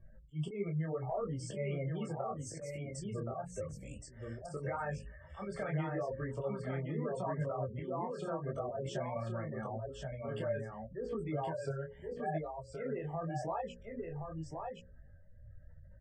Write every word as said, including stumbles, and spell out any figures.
You can't even hear what Harvey's saying, and he's about six feet. He's about six feet. So, guys, I'm just going to give you all a brief overview. We were talking about the officer with the light shining on right now. Because this was the officer. This was the officer. Ended Harvey's life. Ended Harvey's life.